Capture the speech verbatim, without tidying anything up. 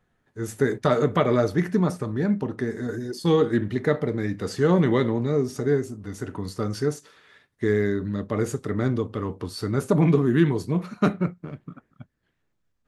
Este, ta- para las víctimas también, porque eh, eso implica premeditación y bueno, una serie de, de circunstancias que me parece tremendo, pero pues en este mundo vivimos, ¿no?